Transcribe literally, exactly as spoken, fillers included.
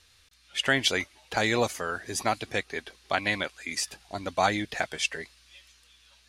Strangely, Taillefer is not depicted, by name at least, on the Bayeux Tapestry.